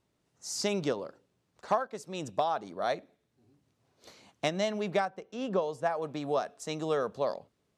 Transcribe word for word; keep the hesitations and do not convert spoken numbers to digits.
singular. Carcass means body, right? And then we've got the eagles, that would be what? Singular or plural?